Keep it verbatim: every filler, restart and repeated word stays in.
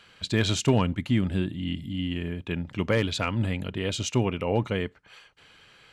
Altså, det er så stor en begivenhed i, i den globale sammenhæng, og det er så stort et overgreb,